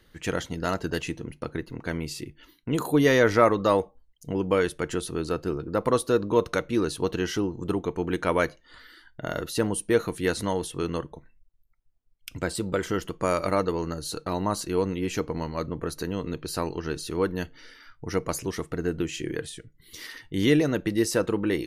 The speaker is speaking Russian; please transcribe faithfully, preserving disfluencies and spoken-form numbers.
Вчерашние донаты дочитываем с покрытием комиссии. Нихуя я жару дал. Улыбаюсь, почесываю затылок. Да просто этот год копилось, вот решил вдруг опубликовать. Всем успехов, я снова в свою норку. Спасибо большое, что порадовал нас Алмаз. И он еще, по-моему, одну простыню написал уже сегодня, уже послушав предыдущую версию. Елена, пятьдесят рублей.